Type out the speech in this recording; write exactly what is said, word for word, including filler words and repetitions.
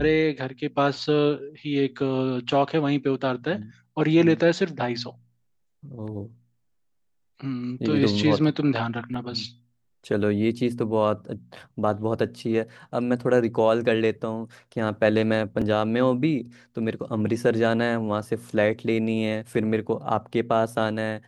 हमारे घर के पास अ, ही एक अ, चौक है, वहीं पे उतारता है। हम्म, और ये हम्म, लेता है सिर्फ ढाई सौ। ओ, हम्म तो ये तो इस चीज बहुत। में तुम ध्यान रखना बस। हम्म, चलो ये चीज़ तो बहुत अच्छ- बात बहुत अच्छी है। अब मैं थोड़ा रिकॉल कर लेता हूँ कि हाँ, पहले मैं पंजाब में हूँ अभी, तो मेरे को अमृतसर जाना है, वहाँ से फ़्लाइट लेनी है, फिर मेरे को आपके पास आना है,